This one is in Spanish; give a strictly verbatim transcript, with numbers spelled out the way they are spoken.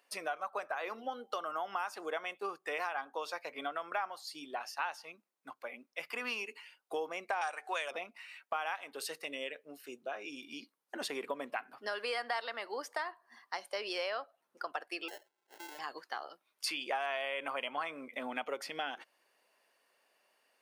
sin darnos cuenta. Hay un montón o no más, seguramente ustedes harán cosas que aquí no nombramos. Si las hacen, nos pueden escribir, comentar, recuerden, para entonces tener un feedback y, y bueno, seguir comentando. No olviden darle me gusta a este video y compartirlo si les ha gustado. Sí, eh, nos veremos en, en una próxima